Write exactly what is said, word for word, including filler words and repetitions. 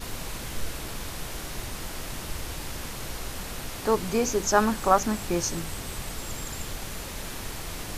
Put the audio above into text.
топ десять самых классных песен